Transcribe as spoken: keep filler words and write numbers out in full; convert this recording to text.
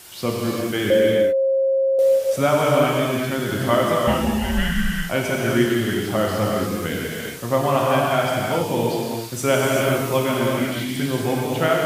subgroup beta. So that way when I need to turn the guitars up, I just have to reach the guitar subgroup beta. Or if I want to high pass the vocals, instead of having to plug on each single vocal track,